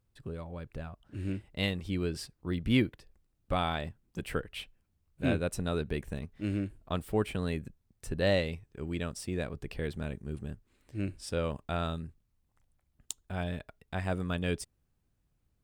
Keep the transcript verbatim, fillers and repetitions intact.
basically all wiped out. Mm-hmm. And he was rebuked by the church. Mm. Uh, that's another big thing. Mm-hmm. Unfortunately, th- today, we don't see that with the charismatic movement. Mm. So um, I I have in my notes,